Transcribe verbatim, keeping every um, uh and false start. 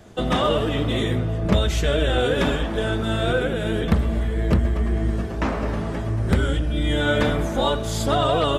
Halim baş edemedim. Ünye fatsa